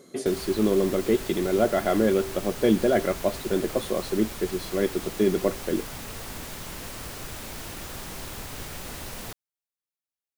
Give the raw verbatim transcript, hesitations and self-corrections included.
License'i sõnul on tal keti nimel väga hea meel võtta hotell Telegraph vastu nende kasuasse mitmesesse valitud hotellide portfelli.